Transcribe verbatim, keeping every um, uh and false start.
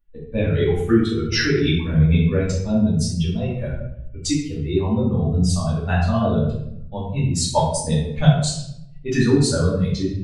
a berry or fruit of a tree growing in great abundance in Jamaica, particularly on the northern side of that island, on hilly spots near the coast. It is also a native